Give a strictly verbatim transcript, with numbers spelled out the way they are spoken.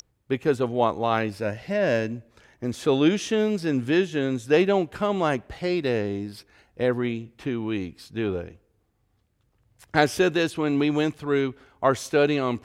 because of what lies ahead. And solutions and visions, they don't come like paydays every two weeks, do they? I said this when we went through our study on